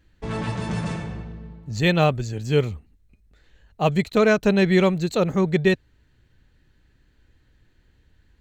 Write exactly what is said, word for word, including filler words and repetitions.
ዜና ብዝርዝር ኣብ ቪክቶሪያ ተነቢሮም ዝጸንሑ ግዴት